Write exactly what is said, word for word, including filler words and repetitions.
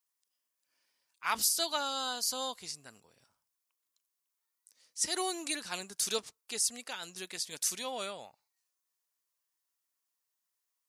앞서가서 계신다는 거예요. 새로운 길을 가는데 두렵겠습니까? 안 두렵겠습니까? 두려워요.